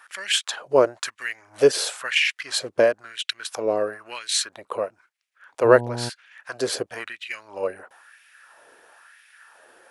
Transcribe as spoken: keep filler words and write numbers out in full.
First one to bring this fresh piece of bad news to Mister Lowry was Sidney Carton, the reckless and dissipated young lawyer.